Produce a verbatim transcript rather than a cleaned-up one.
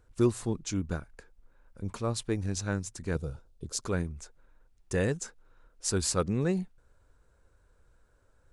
Villefort drew back, and clasping his hands together, exclaimed, "Dead? So suddenly?"